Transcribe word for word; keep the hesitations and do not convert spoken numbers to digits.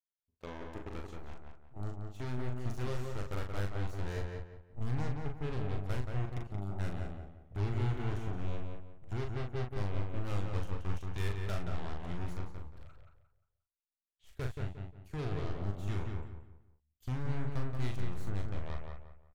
と男たちが日中の傷わずさから解放され、身も心も開放的になり、同僚同士の情報交換を行う場所としてランナーは利用された。しかし、今日は日曜日、金融関係者の姿は